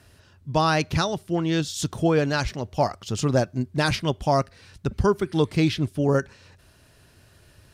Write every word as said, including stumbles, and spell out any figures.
by California's Sequoia National Park. So sort of that national park, the perfect location for it.